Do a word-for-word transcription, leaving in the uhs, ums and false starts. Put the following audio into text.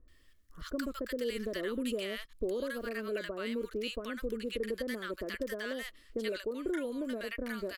அக்கம் பக்கத்துல இருந்த ரவுடிங்க போற வர்றவங்களை பயமுறுத்தி பணம் புடிங்கிட்டு இருந்ததை நாங்க தடுத்ததால எங்களை கொன்றுவோம்னு மிரட்டுறாங்க.